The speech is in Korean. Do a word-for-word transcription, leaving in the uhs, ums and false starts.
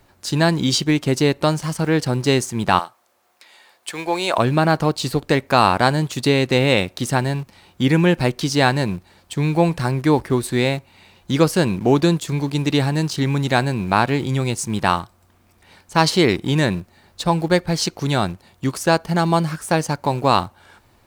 지난 이십 일 게재했던 사설을 전제했습니다. 준공이 얼마나 더 지속될까라는 주제에 대해 기사는 이름을 밝히지 않은 준공당교 교수의 이것은 모든 중국인들이 하는 질문이라는 말을 인용했습니다. 사실 이는 천구백팔십구 년 육사 테난먼 학살 사건과